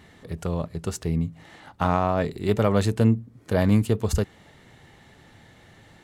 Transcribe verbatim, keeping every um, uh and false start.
je to, je to stejný. A je pravda, že ten trénink je v podstatě